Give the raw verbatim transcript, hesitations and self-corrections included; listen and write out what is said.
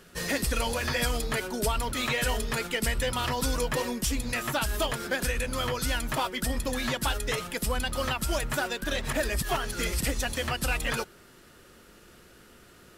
Entró el león, el cubano tiguerón, el que mete mano duro con un chin de sazón. El rey de Nuevo Orleans, papi, punto y aparte, que suena con la fuerza de tres elefantes. Échate para atrás que lo...